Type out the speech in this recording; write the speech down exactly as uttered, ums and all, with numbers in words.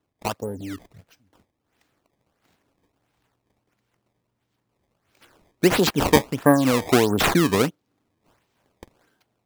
operating instructions. This is the Spectrum Faro Corps receiver.